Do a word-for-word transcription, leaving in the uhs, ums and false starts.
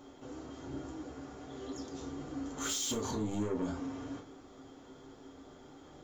Все хуево.